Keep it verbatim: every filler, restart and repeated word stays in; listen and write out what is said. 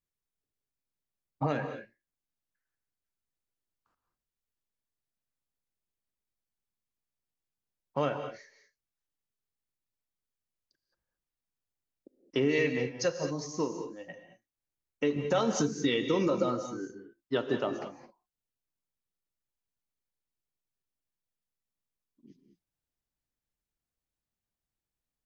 はい。はい。ええ、めっちゃ楽しそうですね。え、ダンスってどんなダンスやってたんですか？